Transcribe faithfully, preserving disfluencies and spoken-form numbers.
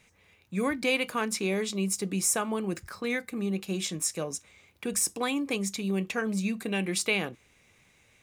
Your data concierge needs to be someone with clear communication skills to explain things to you in terms you can understand.